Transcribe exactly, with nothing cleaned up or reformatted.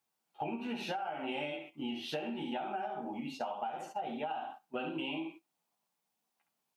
同治十二年，以审理杨乃武与小白菜一案闻名。